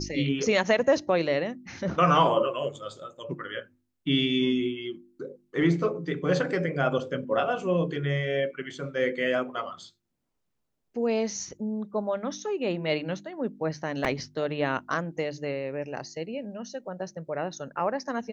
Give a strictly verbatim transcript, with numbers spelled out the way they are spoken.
Sí, y... sin hacerte spoiler, ¿eh? No, no, no, no, o sea, ha estado súper bien. Y he visto, ¿puede ser que tenga dos temporadas o tiene previsión de que haya alguna más? Pues como no soy gamer y no estoy muy puesta en la historia antes de ver la serie, no sé cuántas temporadas son. Ahora están haciendo